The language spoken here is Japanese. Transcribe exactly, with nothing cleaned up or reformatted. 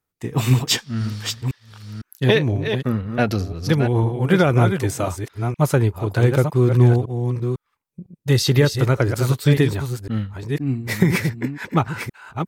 って思っちゃう。うんいやでも、ええうん、あどうぞどうぞでも俺らなんてさ、まさにこう大学ので知り合った中でずっとついてるじゃん。うん、まあ、